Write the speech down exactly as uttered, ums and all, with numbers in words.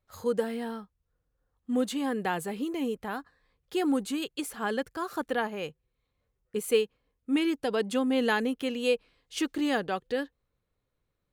خدایا! مجھے اندازہ ہی نہیں تھا کہ مجھے اس حالت کا خطرہ ہے۔ اسے میری توجہ میں لانے کے لیے شکریہ، ڈاکٹر۔